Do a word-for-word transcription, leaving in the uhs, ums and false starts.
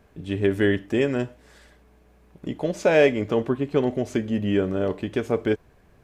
de reverter, né? E consegue, então por que que eu não conseguiria, né? O que que essa pessoa